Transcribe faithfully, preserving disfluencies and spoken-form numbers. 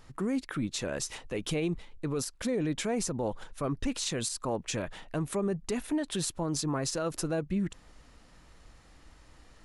great creatures they came, it was clearly traceable from picture sculpture and from a definite response in myself to their beauty.